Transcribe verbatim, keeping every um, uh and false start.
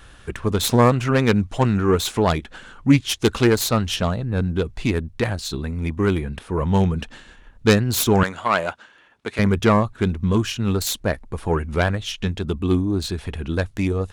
It, with a slanting and ponderous flight, reached the clear sunshine and appeared dazzlingly brilliant for a moment, then, soaring higher, became a dark and motionless speck before it vanished into the blue as if it had left the earth